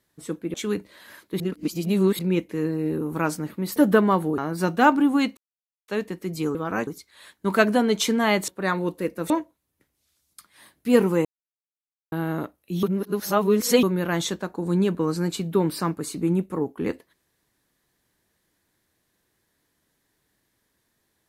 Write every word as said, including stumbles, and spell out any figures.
все перечивает. То есть снизу меты в разных местах. Домовой задабривает, ставит это дело, ворачивать. Но когда начинается прям вот это все, первое, в доме раньше такого не было, значит, дом сам по себе не проклят.